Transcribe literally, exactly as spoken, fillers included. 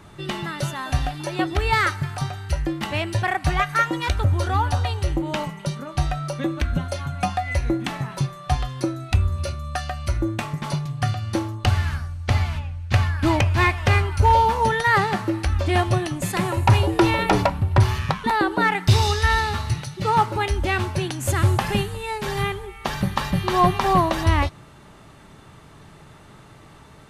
Masalahnya ya Bu ya. Bemper belakangnya tuh Bu roaming Bu. Bemper belakangnya dia. Duh kakang kula demen sampingnya. Lamar kula go pendamping sampingan. Ngomong